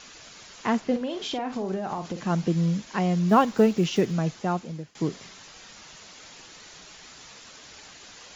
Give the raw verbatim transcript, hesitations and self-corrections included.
As the main shareholder of the company, I am not going to shoot myself in the foot.